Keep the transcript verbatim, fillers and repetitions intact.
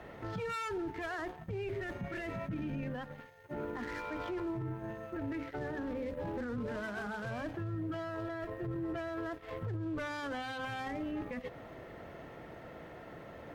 Девчонка тихо спросила: ах, почему вздыхает струна? Тумбала, тумбала, тумбала, лайка.